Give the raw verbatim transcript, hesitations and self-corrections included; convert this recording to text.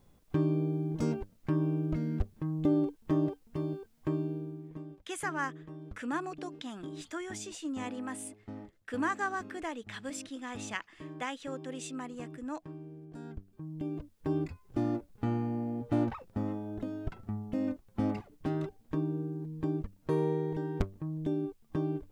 今朝は熊本県人吉市にあります球磨川下り株式会社代表取締役の